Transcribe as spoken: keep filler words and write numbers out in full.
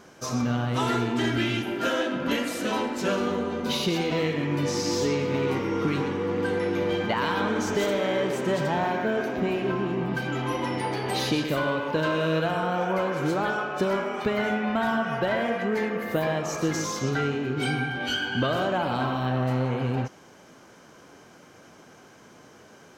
Underneath the mistletoe, shaded and shaded green, downstairs to have a peek. She thought that I was locked up in my bedroom fast asleep, but I